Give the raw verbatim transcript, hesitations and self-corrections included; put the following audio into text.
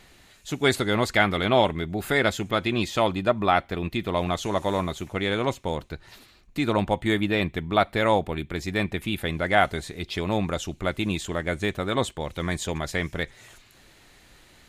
Su questo che è uno scandalo enorme. Bufera su Platini, soldi da Blatter, un titolo a una sola colonna sul Corriere dello Sport. Titolo un po' più evidente, Blatteropoli, presidente FIFA indagato e c'è un'ombra su Platini sulla Gazzetta dello Sport, ma insomma sempre